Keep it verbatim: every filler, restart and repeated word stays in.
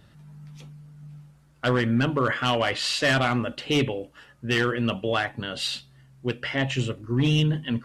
I remember how I sat on the table there in the blackness, with patches of green and